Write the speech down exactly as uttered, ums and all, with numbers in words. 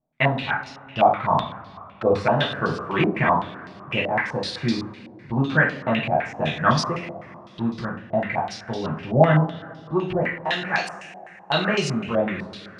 M CAT dot com. Go sign up for a free account, get access to Blueprint MCAT's Diagnostic, Blueprint MCAT's Full Length one, Blueprint MCAT's amazing brand new